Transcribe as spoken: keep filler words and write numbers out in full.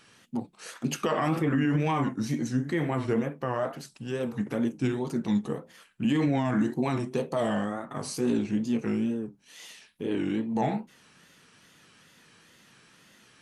Bon, en tout cas, entre lui et moi, vu, vu que moi, je n'aimais pas tout ce qui est brutalité et autres, donc euh, lui et moi, le courant n'était pas assez, je dirais, euh, bon.